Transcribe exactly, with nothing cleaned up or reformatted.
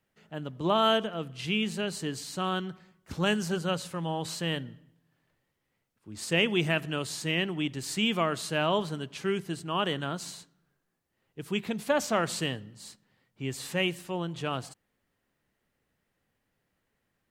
And the blood of Jesus, his Son, cleanses us from all sin. If we say we have no sin, we deceive ourselves, and the truth is not in us. If we confess our sins, he is faithful and just